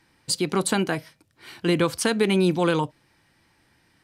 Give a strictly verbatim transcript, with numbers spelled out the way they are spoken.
procent. Lidovce by nyní volilo